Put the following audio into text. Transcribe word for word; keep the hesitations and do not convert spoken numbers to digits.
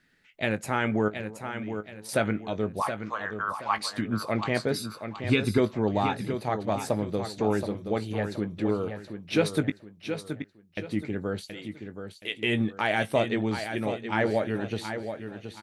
at a time where at a time where seven other black seven other black students on campus on campus he had to go through a lot. He talked about some of those stories of what he had to endure just to be just to be at Duke University. And I, I thought it was, you know, I want you to just I want you to just